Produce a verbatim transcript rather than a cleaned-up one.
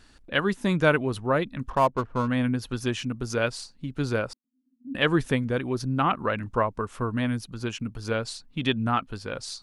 Everything that it was right and proper for a man in his position to possess, he possessed. And everything that it was not right and proper for a man in his position to possess, he did not possess.